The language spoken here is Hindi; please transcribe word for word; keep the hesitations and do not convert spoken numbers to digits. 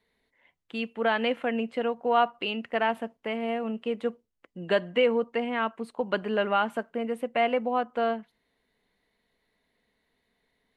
कि पुराने फर्नीचरों को आप पेंट करा सकते हैं, उनके जो गद्दे होते हैं आप उसको बदलवा सकते हैं, जैसे पहले बहुत अ,